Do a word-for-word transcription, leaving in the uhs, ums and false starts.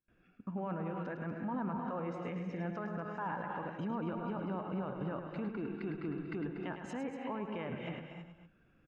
huono juttu, että ne molemmat toisti, silleen toisteta päälle koko joo, joo, joo, joo, joo, joo, kyllä, kyllä, kyllä, kyllä, kyllä. Ja se ei oikein,